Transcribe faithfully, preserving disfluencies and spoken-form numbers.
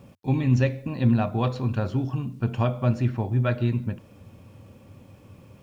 Um Insekten im Labor zu untersuchen, betäubt man sie vorübergehend mit